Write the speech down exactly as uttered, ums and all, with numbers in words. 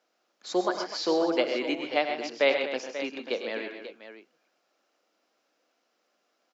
So much so that they didn't have the spare capacity to get married.